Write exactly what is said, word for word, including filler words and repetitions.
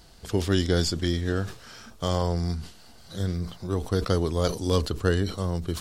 Grateful for you guys to be here. Um, and real quick, I would li- love to pray um, before.